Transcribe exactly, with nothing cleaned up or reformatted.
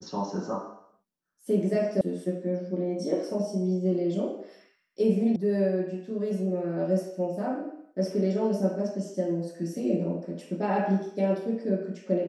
C'est ça. C'est exactement ce que je voulais dire, sensibiliser les gens. Et vu de, du tourisme responsable, parce que les gens ne savent pas spécialement ce que c'est, et donc tu peux pas appliquer un truc que tu connais